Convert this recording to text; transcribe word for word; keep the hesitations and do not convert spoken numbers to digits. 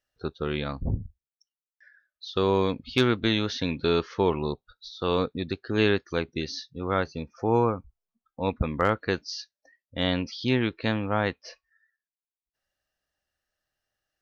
tutorial. So here we'll be using the for loop. So you declare it like this. You write in for, open brackets, and here you can write